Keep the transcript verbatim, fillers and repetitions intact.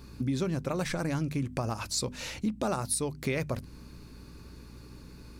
bisogna tralasciare anche il palazzo. Il palazzo, che è particolare